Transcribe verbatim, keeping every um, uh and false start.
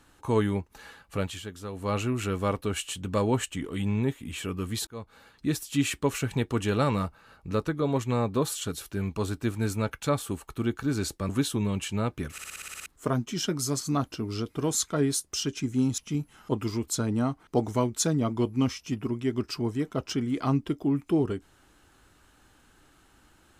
pokoju. Franciszek zauważył, że wartość dbałości o innych i środowisko jest dziś powszechnie podzielana, dlatego można dostrzec w tym pozytywny znak czasów, który kryzys pan wysunąć na pierwszy. Franciszek zaznaczył, że troska jest przeciwieństwem odrzucenia, pogwałcenia godności drugiego człowieka, czyli antykultury.